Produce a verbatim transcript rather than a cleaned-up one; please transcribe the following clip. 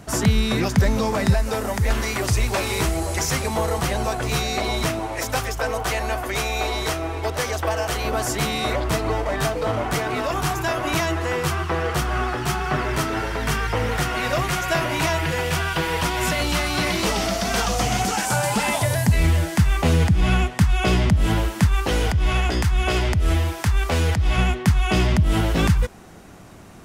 Sí, los tengo bailando, rompiendo y yo sigo aquí, que seguimos rompiendo aquí. Esta fiesta no tiene fin, botellas para arriba, sí. Los tengo bailando, rompiendo. ¿Y dónde está mi gente? ¿Y dónde está mi gente? Sí, yeah, yeah,